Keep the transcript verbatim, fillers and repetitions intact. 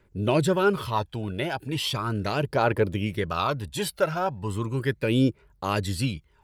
نوجوان خاتون نے اپنی شاندار کارکردگی کے بعد جس طرح بزرگوں کے تئیں عاجزی